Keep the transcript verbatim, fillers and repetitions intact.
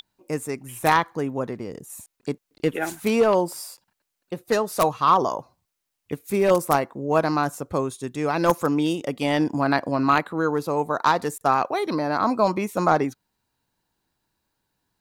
is exactly what it is. It it yeah. feels it feels so hollow. It feels like, what am I supposed to do? I know for me, again, when I when my career was over, I just thought, wait a minute, I'm going to be somebody's